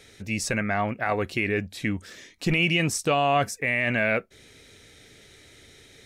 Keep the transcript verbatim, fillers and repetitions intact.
a decent amount allocated to Canadian stocks and a